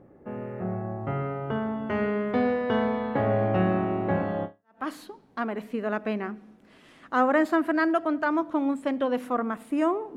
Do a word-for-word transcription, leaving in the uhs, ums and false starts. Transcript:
El paso ha merecido la pena. Ahora en San Fernando contamos con un centro de formación